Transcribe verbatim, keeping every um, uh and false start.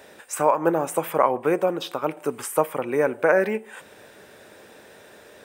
سواء منها صفرة أو بيضة. أنا اشتغلت بالصفرة اللي هي البقري.